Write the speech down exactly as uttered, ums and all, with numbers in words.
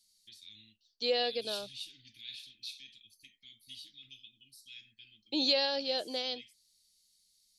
Bis an, und Ja, dann genau. schaue ich irgendwie drei Stunden später auf TikTok, wie ich immer noch am Rumsliden bin und irgendwie Ja, ja, gucke, was ist der nein. nächste.